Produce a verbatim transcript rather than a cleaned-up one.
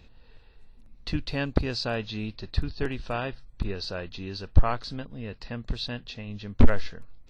two ten P S I G to two thirty-five P S I G is approximately a ten percent change in pressure.